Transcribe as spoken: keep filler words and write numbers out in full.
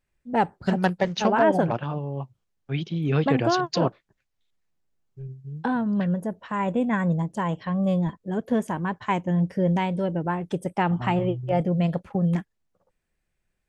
แบบมันมันเป็นแต่ชั่วโมว่าส่วนงเหรอเธอเฮ้ยดีเฮ้ยเดี๋ยวเดี๋ยวมันก็ฉันจดอืเออมเหมือนมันจะพายได้นานอยู่นะจ่ายครั้งหนึ่งอ่ะแล้วเธอสามารถพายตอนกลางคืนได้ด้วยแบบว่ากิจกรรมอ๋พายเรืออดูแมงกะพรุนอ่ะ